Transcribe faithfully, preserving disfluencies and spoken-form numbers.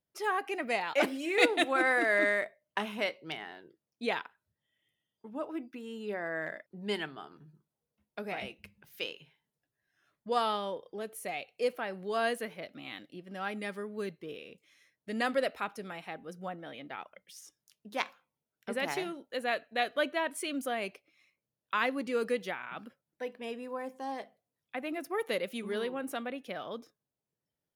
talking about? If you were a hitman, yeah, what would be your minimum, okay, like fee? Well, let's say if I was a hitman, even though I never would be, the number that popped in my head was one million dollars. Yeah. Is okay. that too, is that, that, like, that seems like I would do a good job. Like, maybe worth it? I think it's worth it if you really mm. want somebody killed.